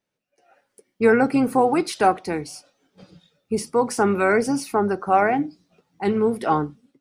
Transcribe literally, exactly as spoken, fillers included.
You're looking for witch-doctors! He spoke some verses from the Koran and moved on.